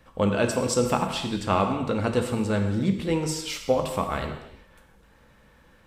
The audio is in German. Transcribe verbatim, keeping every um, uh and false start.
Und als wir uns dann verabschiedet haben, dann hat er von seinem Lieblingssportverein